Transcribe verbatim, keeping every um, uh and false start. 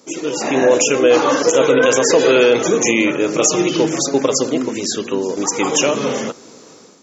Przede wszystkim łączymy znakomite zasoby ludzi, pracowników, współpracowników Instytutu Mickiewicza.